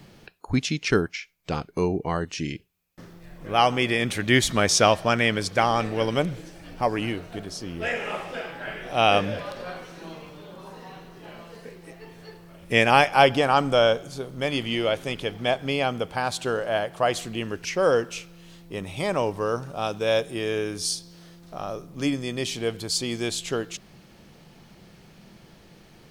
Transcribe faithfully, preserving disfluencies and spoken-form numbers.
quechee church dot org. Allow me to introduce myself. My name is Don Willeman. How are you? Good to see you. Um, and I, again, I'm the, so many of you I think have met me. I'm the pastor at Christ Redeemer Church in Hanover uh, that is uh, leading the initiative to see this church